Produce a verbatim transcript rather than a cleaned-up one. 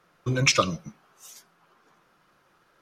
entstanden.